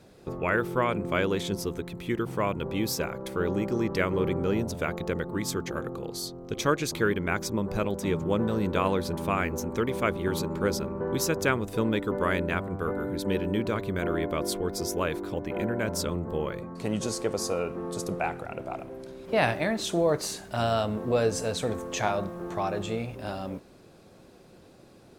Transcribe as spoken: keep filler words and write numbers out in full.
with wire fraud and violations of the Computer Fraud and Abuse Act for illegally downloading millions of academic research articles. The charges carried a maximum penalty of one million dollars in fines and thirty-five years in prison. We sat down with filmmaker Brian Knappenberger, who's made a new documentary about Swartz's life called The Internet's Own Boy. Can you just give us a just a background about him? Yeah, Aaron Swartz um, was a sort of child prodigy. Um,